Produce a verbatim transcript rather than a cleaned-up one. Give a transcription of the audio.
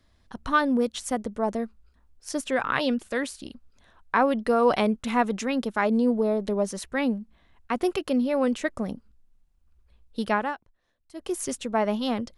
Upon which said the brother, "Sister, I am thirsty. I would go and have a drink if I knew where there was a spring. I think I can hear one trickling." He got up, took his sister by the hand,